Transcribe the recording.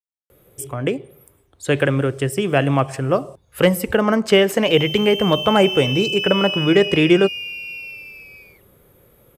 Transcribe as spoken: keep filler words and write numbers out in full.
తీసుకోండి. సో ఇక్కడ మీరు వచ్చేసి వాల్యూమ్ ఆప్షన్లో ఫ్రెండ్స్ ఇక్కడ మనం చేయాల్సిన ఎడిటింగ్ అయితే మొత్తం అయిపోయింది. ఇక్కడ మనకు వీడియో త్రీ డీలో